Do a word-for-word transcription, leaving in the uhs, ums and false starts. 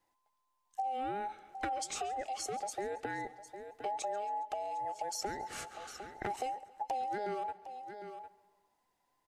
And it's true what you said as well about enjoying being with yourself. I think being alone